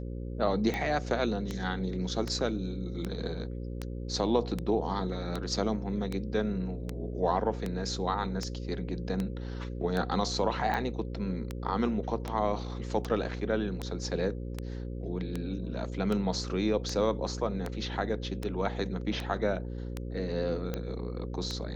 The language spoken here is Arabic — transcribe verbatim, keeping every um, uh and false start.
آه، دي حقيقة فعلًا، يعني المسلسل آه، سلّط الضوء على رسالة مهمة جدًا و وعرّف الناس ووعّى الناس كتير جدًا، وأنا الصراحة يعني كنت م عامل مقاطعة الفترة الأخيرة للمسلسلات والأفلام المصرية بسبب أصلًا إن ما فيش حاجة تشد الواحد، ما فيش حاجة آآ قصة يعني.